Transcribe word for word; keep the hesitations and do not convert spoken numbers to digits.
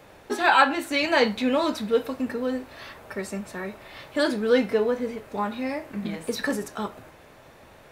Sorry, I've been saying that Juno looks really fucking good with cursing. Sorry, he looks really good with his blonde hair. Yes, it's because it's up.